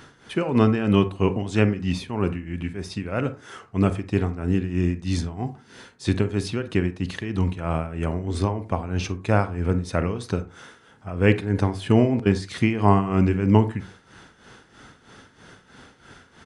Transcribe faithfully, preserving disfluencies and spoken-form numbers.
On en est à notre onzième édition là, du, du festival. On a fêté l'an dernier les dix ans. C'est un festival qui avait été créé donc, il, y a, il y a onze ans par Alain Chocard et Vanessa Lost, avec l'intention d'inscrire un, un événement culturel.